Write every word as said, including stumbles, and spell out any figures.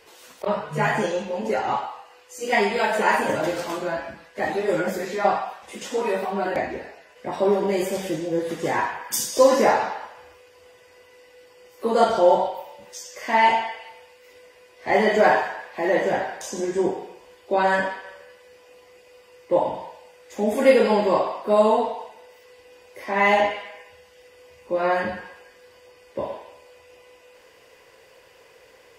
夹紧绷脚，膝盖一定要夹紧到这个方砖，感觉有人随时要去抽这个方砖的感觉。然后用内侧使劲的去夹，勾脚，勾到头，开，还在转，还在转，控制住，关，绷，重复这个动作，勾，开，关，绷。